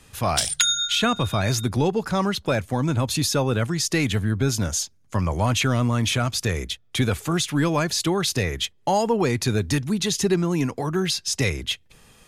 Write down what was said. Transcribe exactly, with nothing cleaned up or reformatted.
Shopify is the global commerce platform that helps you sell at every stage of your business. From the launch your online shop stage, to the first real-life store stage, all the way to the did we just hit a million orders stage.